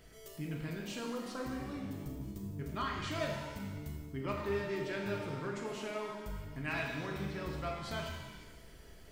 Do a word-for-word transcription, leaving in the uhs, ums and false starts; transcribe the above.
the Independence Show website lately? If not, you should. We've updated the agenda for the virtual show and added more details about the session.